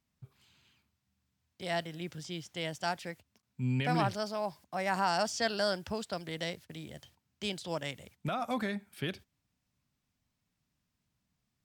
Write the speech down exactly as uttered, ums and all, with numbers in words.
Det er det lige præcis. Det er Star Trek. Nemlig. femoghalvtreds år. Og jeg har også selv lavet en post om det i dag, fordi at det er en stor dag i dag. Nå, okay. Fedt.